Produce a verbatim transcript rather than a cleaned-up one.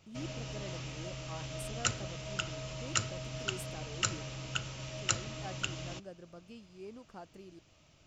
ಈ ಪ್ರಕರಣಕ್ಕೆ ಆ ಹೆಸರಾಂತ ವಕೀಲರು ಹೇಗ್ ಪ್ರತಿಕ್ರಿಯಿಸ್ತಾರೋ ಏನೋ. ಕ್ಲೈಂಟ್ ಆಗಿ ನಂಗ್ ಅದ್ರ ಬಗ್ಗೆ ಏನೂ ಖಾತ್ರಿ ಇಲ್ಲ.